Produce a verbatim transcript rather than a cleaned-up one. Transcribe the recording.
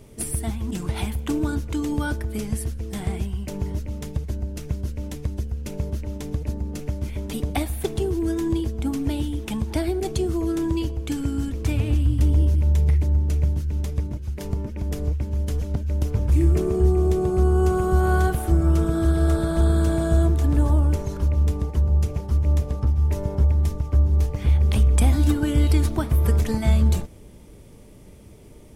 You have to want to walk this line. The effort you will need to make and time that you will need to take. You're from the north. They tell you it is worth the climb to